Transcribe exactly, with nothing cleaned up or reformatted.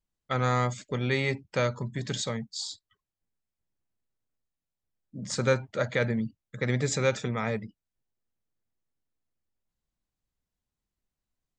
أنا في كلية كمبيوتر ساينس، سادات أكاديمي، أكاديمية السادات في المعادي.